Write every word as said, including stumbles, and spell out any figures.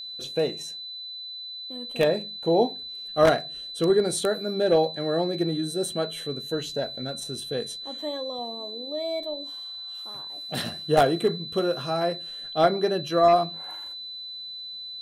face. Okay. Okay, cool? All right, so we're going to start in the middle, and we're only going to use this much for the first step, and that's his face. I'll put it a little, a little high. Yeah, you could put it high. I'm going to draw